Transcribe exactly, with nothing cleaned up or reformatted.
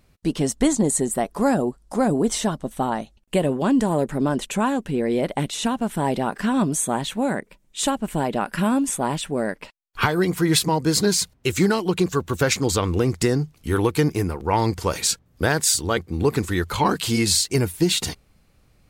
Because businesses that grow, grow with Shopify. Get a one dollar per month trial period at shopify.com slash work. Shopify.com slash work. Hiring for your small business? If you're not looking for professionals on LinkedIn, you're looking in the wrong place. That's like looking for your car keys in a fish tank.